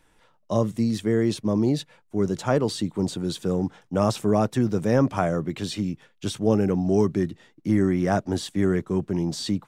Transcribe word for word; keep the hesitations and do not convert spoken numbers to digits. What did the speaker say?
of these various mummies for the title sequence of his film, Nosferatu the Vampire, because he just wanted a morbid, eerie, atmospheric opening sequence.